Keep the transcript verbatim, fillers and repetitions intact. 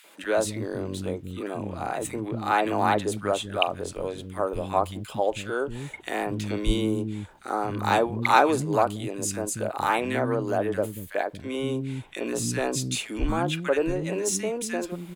dressing rooms, like, you know, I think, I know I just brushed it off as always part of the hockey culture, and to me, um, I, I was lucky in the sense that I never let it affect me in the sense too much, but in the, in the same sense,